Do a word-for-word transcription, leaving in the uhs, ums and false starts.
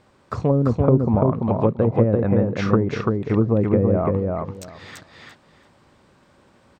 clone a Pokemon, Pokemon of what they had, and then trade trade. It was like it was a. Like um, a um,